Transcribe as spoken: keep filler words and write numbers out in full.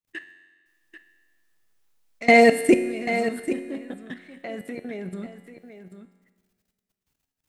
É assim mesmo, é assim mesmo, é assim mesmo, é assim mesmo.